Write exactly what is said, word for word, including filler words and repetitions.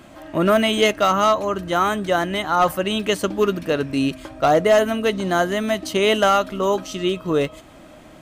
उन्होंने ये कहा और जान जाने आफरीन के सुपुर्द कर दी। कायदे आज़म के जनाजे में छः लाख लोग शरीक हुए।